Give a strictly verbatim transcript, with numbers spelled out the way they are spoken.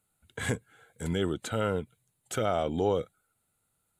and they returned to our Lord